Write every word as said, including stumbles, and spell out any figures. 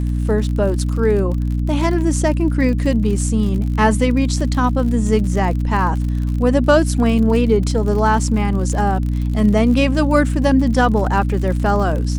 first boat's crew. The head of the second crew could be seen as they reached the top of the zigzag path, where the boatswain waited till the last man was up, and then gave the word for them to double after their fellows.